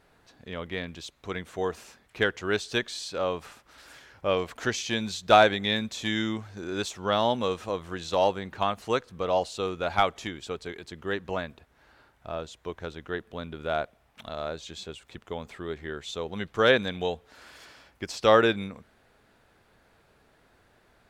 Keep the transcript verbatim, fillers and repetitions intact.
you know, again, just putting forth characteristics of of Christians diving into this realm of, of resolving conflict, but also the how-to. So it's a it's a great blend. Uh, this book has a great blend of that, uh, as just as we keep going through it here. So let me pray, and then we'll get started. And